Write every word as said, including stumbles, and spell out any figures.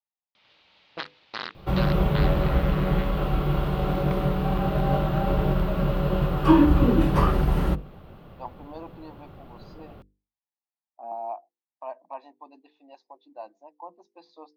Então, primeiro eu queria ver com você, ah, para a gente poder definir as quantidades, né? Quantas pessoas